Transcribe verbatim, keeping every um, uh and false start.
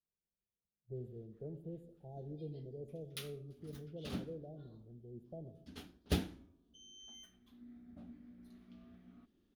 Desde entonces ha habido numerosas reediciones de la novela en el mundo hispano.